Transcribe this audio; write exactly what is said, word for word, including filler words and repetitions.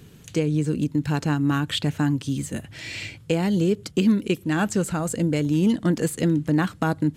Der Jesuitenpater Marc Stephan Giese. Er lebt im Ignatiushaus in Berlin und ist im benachbarten